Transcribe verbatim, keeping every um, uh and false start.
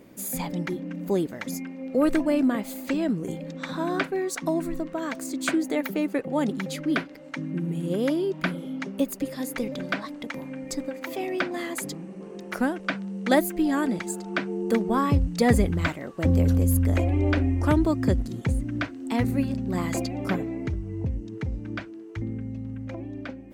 seventy flavors. Or the way my family hovers over the box to choose their favorite one each week. Maybe it's because they're delectable to the very last crumb. Let's be honest, the why doesn't matter when they're this good. Crumbl cookies, every last crumb.